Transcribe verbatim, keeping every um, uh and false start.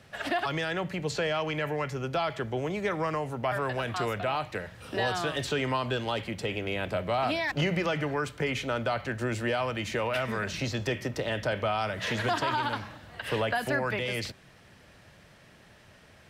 I mean, I know people say, oh, we never went to the doctor, but when you get run over by or her went to a doctor, no. well, it's, and so your mom didn't like you taking the antibiotics. Yeah. You'd be like the worst patient on Doctor Drew's reality show ever. She's addicted to antibiotics. She's been taking them for like That's four days.